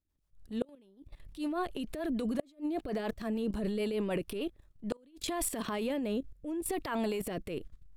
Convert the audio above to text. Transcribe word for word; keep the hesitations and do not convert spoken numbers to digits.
लोणी किंवा इतर दुग्धजन्य पदार्थांनी भरलेले मडके दोरीच्या सहाय्याने उंच टांगले जाते.